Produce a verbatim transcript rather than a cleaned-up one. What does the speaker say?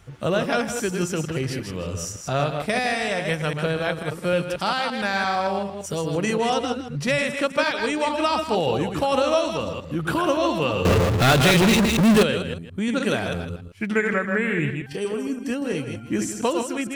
I like how Cinder's so patient with us. Okay, I guess I'm coming back for the third time now. So what do you want? James, come back. What are you walking off for? You called her over. You called her over. Uh, James, what are you, what are you doing? Who are you looking at? She's looking at me. James, what are you doing? You're supposed to be